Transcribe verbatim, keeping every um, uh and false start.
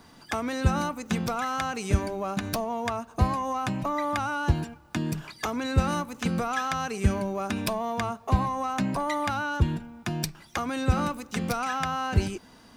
I'm in love with your body, oh I, oh I, oh I, oh I. I'm in love with your body, oh I, oh I, oh I, oh I. I'm in love with your body.